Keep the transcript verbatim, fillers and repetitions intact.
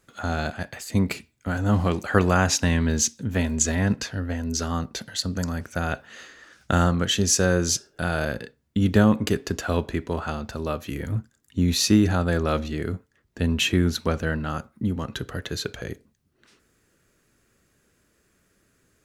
Uh, I I think I know her, her last name is Van Zant or Van Zant or something like that. Um, but she says, uh, you don't get to tell people how to love you. You see how they love you, then choose whether or not you want to participate.